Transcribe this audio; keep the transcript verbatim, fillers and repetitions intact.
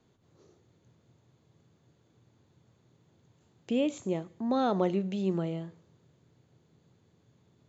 песня мама любимая